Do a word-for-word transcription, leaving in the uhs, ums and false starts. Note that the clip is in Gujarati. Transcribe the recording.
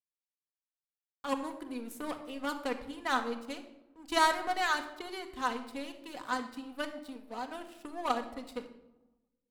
અમુક દિવસો એવા કઠિન આવે છે જ્યારે મને આશ્ચર્ય થાય છે કે આ જીવન જીવવાનો શું અર્થ છે.